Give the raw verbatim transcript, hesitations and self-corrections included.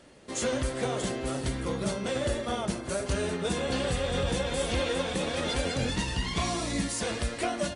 Czekasz na nikogo nema pre tebe.